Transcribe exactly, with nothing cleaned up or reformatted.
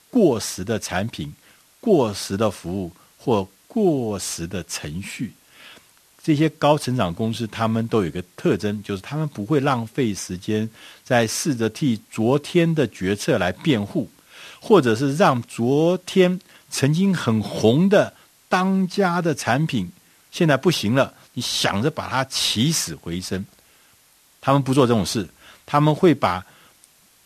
过时的产品、过时的服务或过时的程序。这些高成长公司他们都有一个特征，就是他们不会浪费时间在试着替昨天的决策来辩护，或者是让昨天曾经很红的当家的产品现在不行了，你想着把它起死回生。他们不做这种事，他们会把